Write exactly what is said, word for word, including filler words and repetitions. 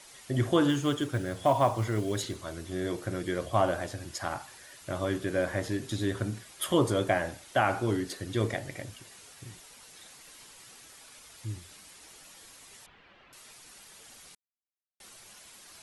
那就或者是说，就可能画画不是我喜欢的，就是我可能觉得画的还是很差，然后就觉得还是就是很挫折感大过于成就感的感觉。嗯。